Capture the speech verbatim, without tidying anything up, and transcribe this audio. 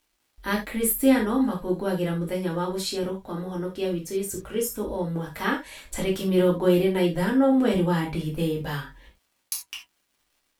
Akristiano makũngũagĩra mũthenya wa gũciarwo kwa mũhonokia witũ Yesu Kristo o mwaka tarĩki mĩrongo ĩrĩ na ithano mweri wa Dithemba.